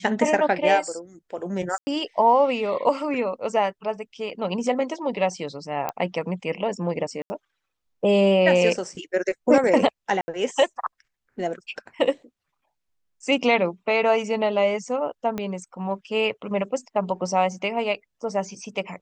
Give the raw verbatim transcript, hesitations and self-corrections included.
antes Pero ser no hackeada por crees, un, por un menor. sí, obvio, obvio. O sea, tras de que, no, inicialmente es muy gracioso, o sea, hay que admitirlo, es muy gracioso. Eh, Gracioso, sí, pero te juro que a la vez me da bronca. sí, claro, pero adicional a eso, también es como que, primero, pues tampoco sabes si te, hacke- o sea, si, si te